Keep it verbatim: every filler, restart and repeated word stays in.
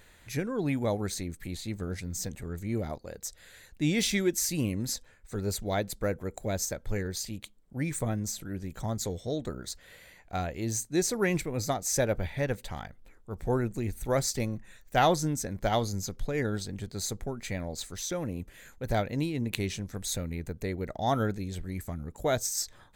generally well-received P C versions sent to review outlets. The issue, it seems, for this widespread request that players seek refunds through the console holders, uh, is this arrangement was not set up ahead of time, reportedly thrusting thousands and thousands of players into the support channels for Sony without any indication from Sony that they would honor these refund requests